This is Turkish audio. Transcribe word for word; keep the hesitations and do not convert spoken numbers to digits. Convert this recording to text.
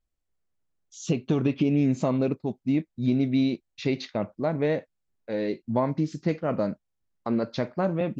sektördeki yeni insanları toplayıp yeni bir şey çıkarttılar ve e, One Piece'i tekrardan anlatacaklar ve bu